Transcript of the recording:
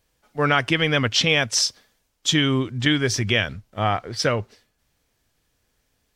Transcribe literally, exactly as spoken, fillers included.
we're not giving them a chance to do this again. Uh, so